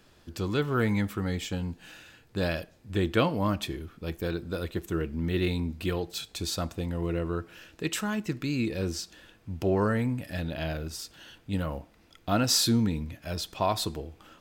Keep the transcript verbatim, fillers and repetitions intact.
delivering information that they don't want to, like that, that, like if they're admitting guilt to something or whatever, they try to be as boring and as, you know, unassuming as possible.